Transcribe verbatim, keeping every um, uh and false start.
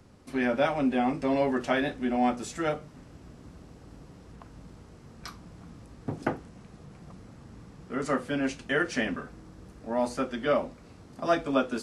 If we have that one down, don't over tighten it, we don't want it to strip. There's our finished air chamber. We're all set to go. I like to let this